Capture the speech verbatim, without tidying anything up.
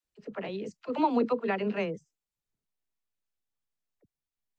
Fue por ahí, es fue como muy popular en redes.